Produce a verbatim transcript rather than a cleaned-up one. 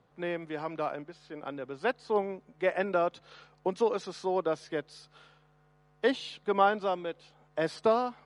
nehmen. Wir haben da ein bisschen an der Besetzung geändert. Und so ist es so, dass jetzt ich gemeinsam mit Esther